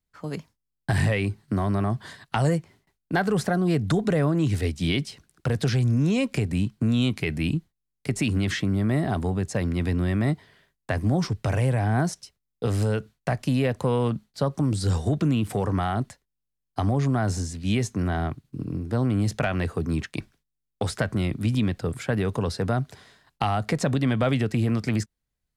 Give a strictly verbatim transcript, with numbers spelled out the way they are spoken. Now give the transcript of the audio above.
chovy. Hej, no, no, no. Ale na druhú stranu je dobré o nich vedieť, pretože niekedy, niekedy, keď si ich nevšimneme a vôbec sa im nevenujeme, tak môžu prerásť v taký ako celkom zhubný formát a môžu nás zviesť na veľmi nesprávne chodníčky. Ostatne vidíme to všade okolo seba a keď sa budeme baviť o tých jednotlivých